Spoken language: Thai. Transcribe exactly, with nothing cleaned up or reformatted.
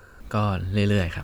ก็เรื่อยๆครับ